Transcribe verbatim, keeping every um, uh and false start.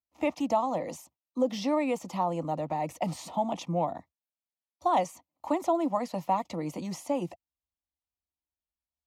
fifty dollars, luxurious Italian leather bags, and so much more. Plus, Quince only works with factories that use safe